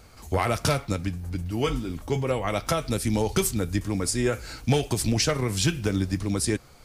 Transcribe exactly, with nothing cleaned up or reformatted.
وعلاقاتنا بالدول الكبرى وعلاقاتنا في مواقفنا الدبلوماسية موقف مشرف جدا للدبلوماسية.